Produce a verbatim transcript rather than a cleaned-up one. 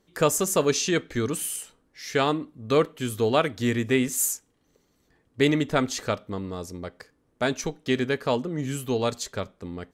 Kasa savaşı yapıyoruz. Şu an dört yüz dolar gerideyiz. Benim item çıkartmam lazım bak. Ben çok geride kaldım. yüz dolar çıkarttım bak.